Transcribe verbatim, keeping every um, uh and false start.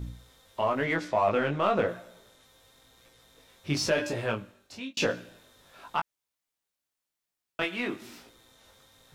Honor your father and mother. He said to him, Teacher, I my youth